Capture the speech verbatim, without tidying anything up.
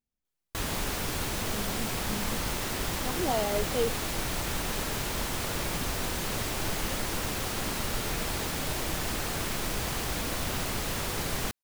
Đúng là khi